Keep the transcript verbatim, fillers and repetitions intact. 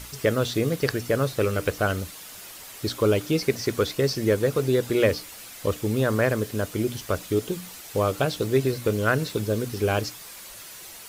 Χριστιανός είμαι και χριστιανός θέλω να πεθάνω. Τις κολακίες και τις υποσχέσεις διαδέχονται οι απειλές, ώσπου μία μέρα με την απειλή του σπαθιού του, ο Αγάς οδήγησε τον Ιωάννη στο τζαμί της Λάρισσας